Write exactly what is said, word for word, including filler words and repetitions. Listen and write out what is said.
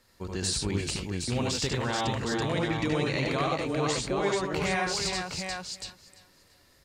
this week. You want to stick around. We're going to be doing a God of War spoiler cast.